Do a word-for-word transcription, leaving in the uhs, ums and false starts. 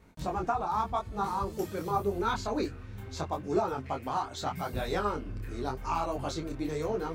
Samantala, apat na ang kumpirmadong nasawi sa pag-ulan at pagbaha sa Cagayan. Ilang araw kasing ibinayo ng